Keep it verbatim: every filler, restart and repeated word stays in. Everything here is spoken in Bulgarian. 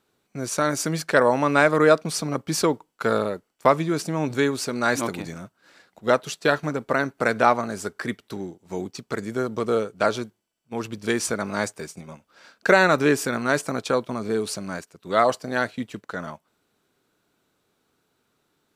Не, сега не съм изкарвал, ама най-вероятно съм написал... Къ... Това видео е снимано две хиляди и осемнадесета okay. година, когато щяхме да правим предаване за криптовалути, преди да бъда... Даже, може би, две хиляди и седемнадесета е снимано. Края на две хиляди и седемнадесета, началото на две хиляди и осемнадесета. Тогава още нямах YouTube канал.